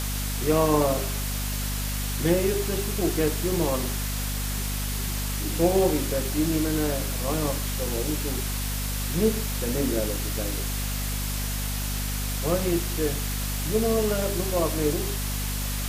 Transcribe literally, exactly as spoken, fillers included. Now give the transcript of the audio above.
Ja me just see sugugi, et Jumal soovib, et inimene rajaks oma usu mitte millelegi täiesti, vaid Jumal lubab meil